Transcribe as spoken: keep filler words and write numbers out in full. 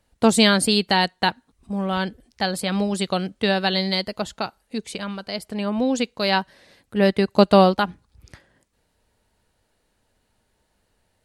tosiaan siitä, että mulla on tällaisia muusikon työvälineitä, koska yksi ammateistani on muusikko ja löytyy kotolta